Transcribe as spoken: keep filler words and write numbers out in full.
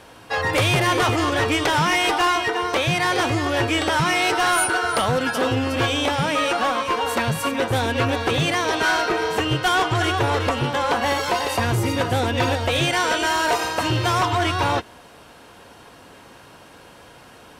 तेरा लहू रंगलाएगा, तेरा लहू रंगलाएगा, और जमूरी आएगा सियासी मैदान में तेरा नाम, जिंदा और का बंदा है सियासी मैदान में तेरा नाम, जिंदा और का